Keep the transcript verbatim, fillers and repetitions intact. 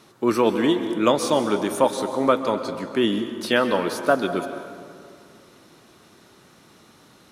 Aujourd'hui, l'ensemble des forces combattantes du pays tient dans le stade de